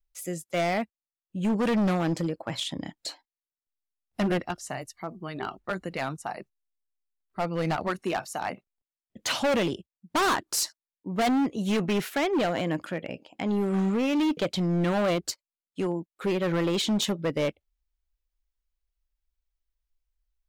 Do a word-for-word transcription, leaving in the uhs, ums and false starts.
is there, you wouldn't know until you question it. And the upside's probably not worth the downside. Probably not worth the upside. Totally. But when you befriend your inner critic and you really get to know it, you create a relationship with it,